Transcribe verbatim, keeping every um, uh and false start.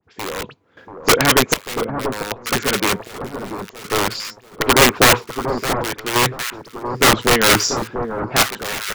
field. So having something in the middle is going to be important. There's really close to specifically those wingers have to go